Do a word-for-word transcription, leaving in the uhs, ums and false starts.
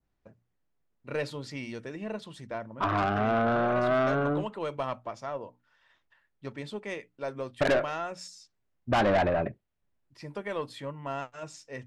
Resucitar, yo te dije resucitar, no me entendiste bien. Resucitar, no, Ah, ¿cómo que vuelvas al pasado? Yo pienso que la, la opción pero más, dale, dale, dale. siento que la opción más